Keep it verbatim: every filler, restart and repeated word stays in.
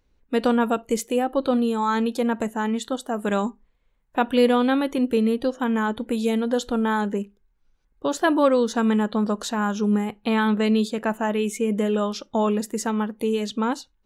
με το να βαπτιστεί από τον Ιωάννη και να πεθάνει στο Σταυρό, θα πληρώναμε την ποινή του θανάτου πηγαίνοντας στον Άδη. Πώς θα μπορούσαμε να τον δοξάζουμε εάν δεν είχε καθαρίσει εντελώς όλες τις αμαρτίες μας?